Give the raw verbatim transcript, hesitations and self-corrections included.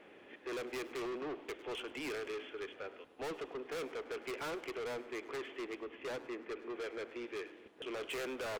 dell'ambiente ONU e posso dire di essere stato molto contento perché anche durante questi negoziati intergovernativi sull'agenda